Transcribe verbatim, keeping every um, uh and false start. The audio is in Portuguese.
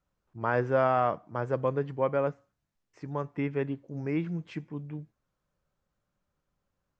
Mas a, mas a banda de Bob ela se manteve ali com o mesmo tipo do